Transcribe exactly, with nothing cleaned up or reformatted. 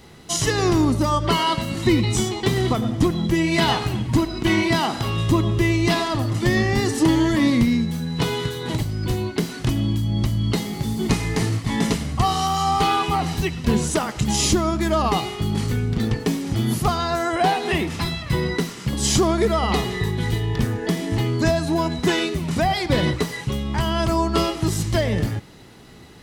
Shoes on my feet, but put me up, put me up, put me out of misery. All my sickness, I can shrug it off. Fire at me, shrug it off. There's one thing, baby, I don't understand.